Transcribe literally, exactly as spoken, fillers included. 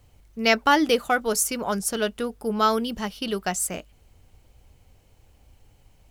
নেপাল দেশৰ পশ্চিম অঞ্চলতো কুমাঊঁনী ভাষী লোক আছে।